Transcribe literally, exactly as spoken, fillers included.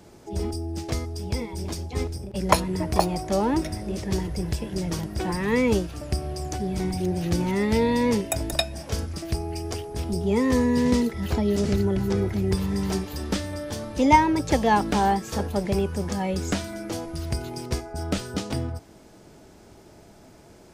Kailangan natin ito. Dito natin siya ilalagay. Yan, ganyan. Yan. Kakayurin mo lang ganyan. Kailangan matyaga ka sa pag ganito, guys.